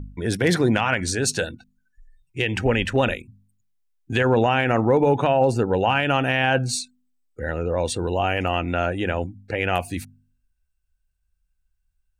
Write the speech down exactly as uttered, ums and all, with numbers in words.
is basically non-existent in twenty twenty. They're relying on robocalls. They're relying on ads. Apparently, they're also relying on, uh, you know, paying off the